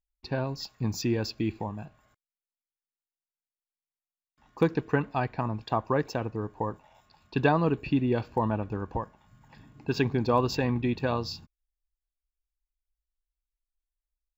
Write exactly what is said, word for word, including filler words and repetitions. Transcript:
details in C S V format. Click the print icon on the top right side of the report to download a P D F format of the report. This includes all the same details